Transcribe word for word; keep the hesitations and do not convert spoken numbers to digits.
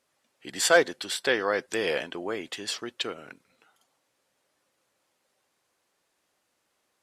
He decided to stay right there and await his return.